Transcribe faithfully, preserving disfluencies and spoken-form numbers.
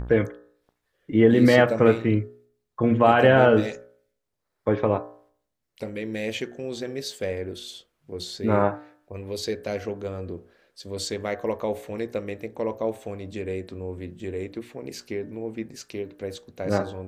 tempo. E ele Isso mescla, também, assim, com e também várias. me- Pode falar. também mexe com os hemisférios. Você, Ah, quando você está jogando, se você vai colocar o fone, também tem que colocar o fone direito no ouvido direito e o fone esquerdo no ouvido esquerdo para escutar essas ah. ondas